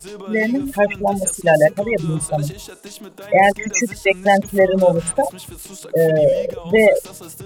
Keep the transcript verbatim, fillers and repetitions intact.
beklentilerinin karşılanmasıyla alakalı yapılmıştır. Eğer küçük beklentilerin olursa e, ve